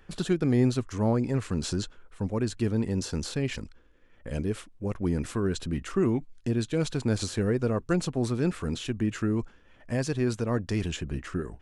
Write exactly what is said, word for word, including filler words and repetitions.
constitute the means of drawing inferences from what is given in sensation, and if what we infer is to be true, it is just as necessary that our principles of inference should be true as it is that our data should be true.